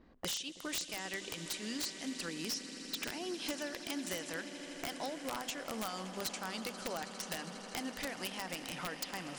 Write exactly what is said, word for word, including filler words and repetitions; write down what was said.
The sheep were scattered in twos and threes, straying hither and thither, and old Roger alone was trying to collect them, and apparently having a hard time of